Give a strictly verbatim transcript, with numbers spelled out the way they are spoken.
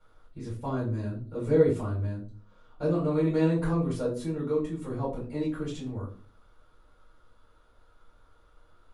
He's a fine man, a very fine man. I don't know any man in Congress I'd sooner go to for help in any Christian work.